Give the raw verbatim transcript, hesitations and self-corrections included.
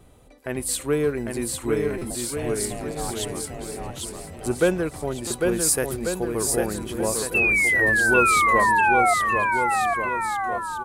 and it's rare in this rare in this rare. The Bender coin displays satin color orange luster, well struck, well struck, well struck.